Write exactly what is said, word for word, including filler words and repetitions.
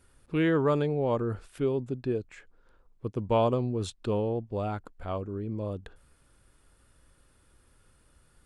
Clear running water filled the ditch, but the bottom was dull black powdery mud.